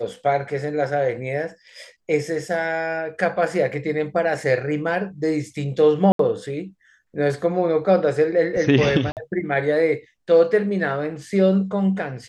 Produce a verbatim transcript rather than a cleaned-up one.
los parques, en las avenidas, es esa capacidad que tienen para hacer rimar de distintos modos, ¿sí? No es como uno cuando hace el, el- el Sí, poema de primaria de todo terminado en ción con canción.